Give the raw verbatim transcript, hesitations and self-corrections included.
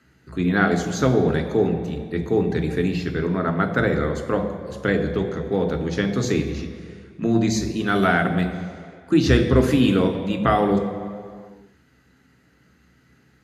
Quirinale sul Savone, Conti e Conte riferisce per onore a Mattarella, lo spread tocca quota duecentosedici, Moody's in allarme. Qui c'è il profilo di Paolo